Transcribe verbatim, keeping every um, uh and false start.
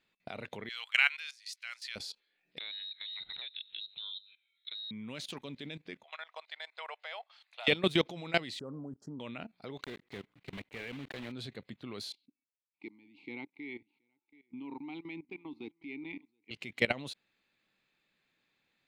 ha recorrido grandes distancias en nuestro continente como en el continente europeo. Claro. Y él nos dio como una visión muy chingona. Algo que, que, que me quedé muy cañón de ese capítulo es que me dijera que normalmente nos detiene el que queramos